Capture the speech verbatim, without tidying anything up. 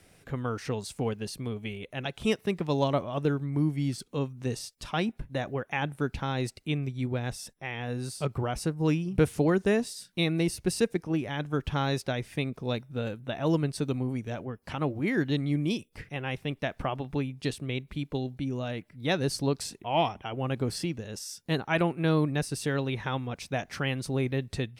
commercials for this movie, and I can't think of a lot of other movies of this type that were advertised in the U S as aggressively before this. And they specifically advertised, I think, like the the elements of the movie that were kind of weird and unique, and I think that probably just made people be like, yeah, this looks odd, I want to go see this. And I don't know necessarily how much that translated to